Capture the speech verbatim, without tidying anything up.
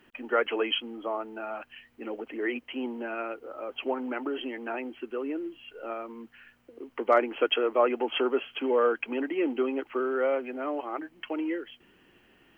Congratulations on, uh, you know, with your eighteen uh, uh, sworn members and your nine civilians, um, providing such a valuable service to our community and doing it for, uh, you know, one hundred twenty years.